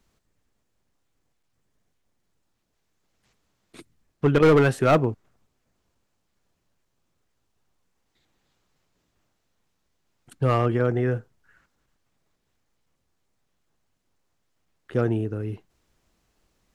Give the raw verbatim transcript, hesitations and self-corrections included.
Full de por la ciudad, po. No, qué bonito. Qué bonito, y.